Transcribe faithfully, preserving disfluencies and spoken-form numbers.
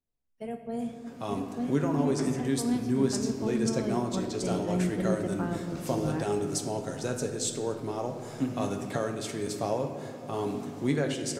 Um, we don't always introduce the newest, latest technology just on a luxury car and then funnel it down to the small cars. That's a historic model uh, that the car industry has followed. Um, we've actually started